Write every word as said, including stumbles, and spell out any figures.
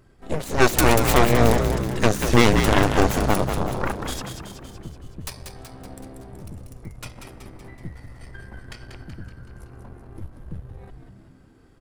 If listening for you is the end of the